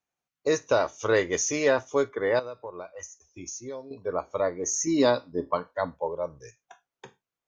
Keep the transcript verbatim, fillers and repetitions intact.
Esta freguesía fue creada por la escisión de la freguesía de Campo Grande.